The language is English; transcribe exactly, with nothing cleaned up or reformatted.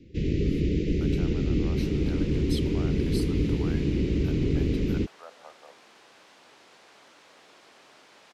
Backgammon and Russian delegates quietly slipped away and met at Rapallo.